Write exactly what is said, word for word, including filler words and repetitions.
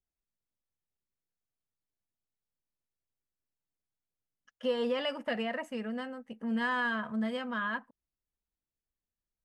Que a ella le gustaría recibir una, noti- una, una llamada